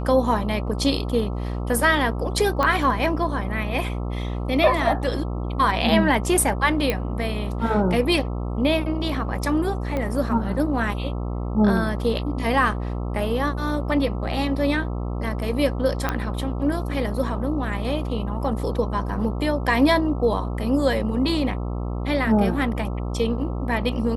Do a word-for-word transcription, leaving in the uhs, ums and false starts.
câu hỏi này của chị thì thật ra là cũng chưa có ai hỏi em câu hỏi này ấy. Thế nên là tự dưng hỏi Ừ. em là chia sẻ quan điểm về Ừ. cái việc nên đi học ở trong nước hay là du học ở nước ngoài ấy. Ừ. Ờ, thì em thấy là cái ờ, quan điểm của em thôi nhá, là cái việc lựa chọn học trong nước hay là du học nước ngoài ấy thì nó còn phụ thuộc vào cả mục tiêu cá nhân của cái người muốn đi này, hay là cái Ừ. hoàn cảnh chính và định hướng